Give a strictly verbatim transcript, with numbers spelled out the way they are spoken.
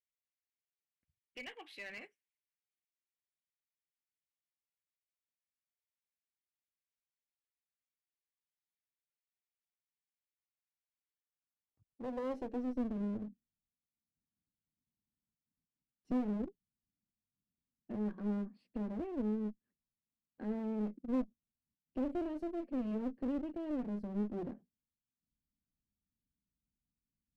¿Tienes opciones? mil novecientos sesenta y nueve. Sí, ¿no? Ah, ah, claro. A ver, no, ¿qué filósofo escribió Crítica de la razón pura?